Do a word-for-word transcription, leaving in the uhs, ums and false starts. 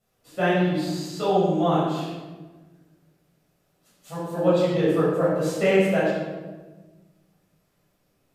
Thank you so much for, for what you did, for, for the stance that